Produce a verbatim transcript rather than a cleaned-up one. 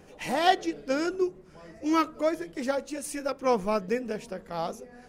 reeditando uma coisa que já tinha sido aprovada dentro desta casa,